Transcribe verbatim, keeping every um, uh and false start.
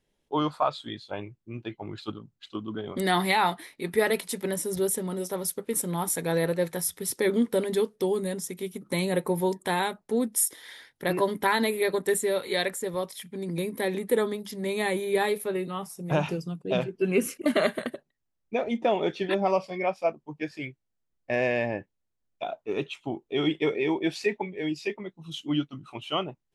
ou eu faço isso, aí não tem como, o estudo, estudo ganhou. Não, real. E o pior é que, tipo, nessas duas semanas eu tava super pensando, nossa, a galera deve estar super se perguntando onde eu tô, né? Não sei o que que tem, a hora que eu voltar, putz, pra N- contar, né, o que que aconteceu. E a hora que você volta, tipo, ninguém tá literalmente nem aí. Aí eu falei, nossa, meu Deus, não É, é. acredito nisso. Não, então, eu tive uma relação engraçada, porque assim, é, é, tipo, eu, eu, eu, eu sei como, eu sei como é que o o YouTube funciona,